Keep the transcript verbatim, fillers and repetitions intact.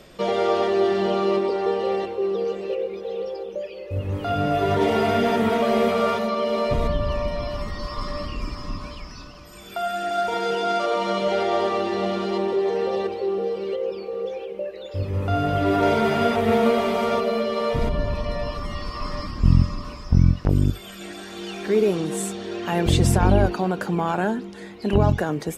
Greetings, I am Shisada Akona Kamada, and welcome to